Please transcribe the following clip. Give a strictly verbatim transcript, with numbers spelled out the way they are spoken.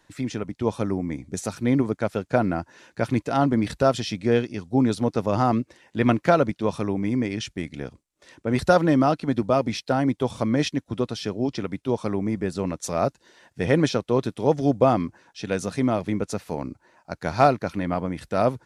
הסניפים של הביטוח הלאומי, בסכנין ובכפר כנא, כך נטען במכתב ששיגר ארגון יוזמות אברהם למנכ"ל הביטוח הלאומי מאיר שפיגלר. במכתב נאמר כי מדובר בשתיים מתוך חמש נקודות השירות של הביטוח הלאומי באזור נצרת, והן משרתות את רוב רובם של האזרחים הערבים בצפון. הקהל, כך נאמר במכתב,